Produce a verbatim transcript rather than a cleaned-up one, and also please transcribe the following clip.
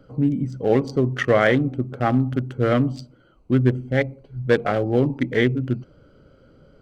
He is also trying to come to terms with the fact that I won't be able to